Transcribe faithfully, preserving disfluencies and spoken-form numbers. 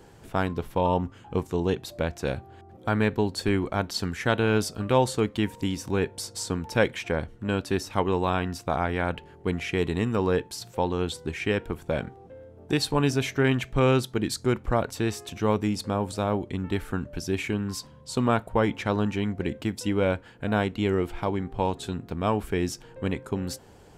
find the form of the lips better. I'm able to add some shadows and also give these lips some texture. Notice how the lines that I add when shading in the lips follows the shape of them. This one is a strange pose, but it's good practice to draw these mouths out in different positions. Some are quite challenging, but it gives you a, an idea of how important the mouth is when it comes